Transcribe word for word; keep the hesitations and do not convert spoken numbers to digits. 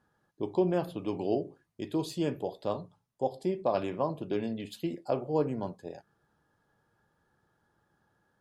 Le commerce de gros est aussi important, porté par les ventes de l'industrie agroalimentaire.